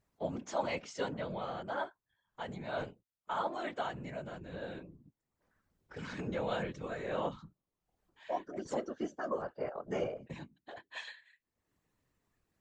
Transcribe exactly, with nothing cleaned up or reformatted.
엄청 액션 영화나 아니면 아무 일도 안 일어나는 그런 영화를 좋아해요. 어, 근데 저도 비슷한 것 같아요. 네.